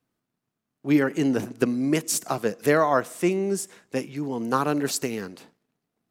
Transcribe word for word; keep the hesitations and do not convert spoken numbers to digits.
We are in the, the midst of it. There are things that you will not understand.